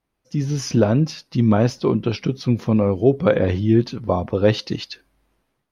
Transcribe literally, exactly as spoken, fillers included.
Dieses Land die meiste Unterstützung von Europa erhielt, war berechtigt.